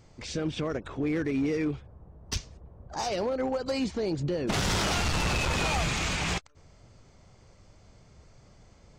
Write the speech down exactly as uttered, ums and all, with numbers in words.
Some sort of queer to you? Hey, I wonder what these things do.